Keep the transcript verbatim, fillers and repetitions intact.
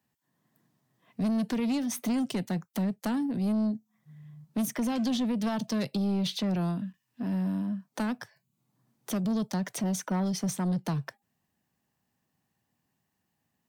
Він не перевів стрілки, так, так, так. Він, він сказав дуже відверто і щиро, е, так, це було так, це склалося саме так.